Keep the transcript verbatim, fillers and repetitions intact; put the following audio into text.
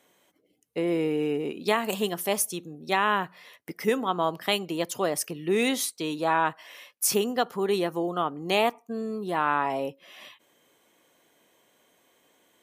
Øh, jeg hænger fast i dem. Jeg bekymrer mig omkring det. Jeg tror, jeg skal løse det. Jeg tænker på det. Jeg vågner om natten. Jeg